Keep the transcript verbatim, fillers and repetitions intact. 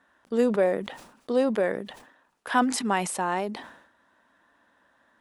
Bluebird, bluebird, come to my side.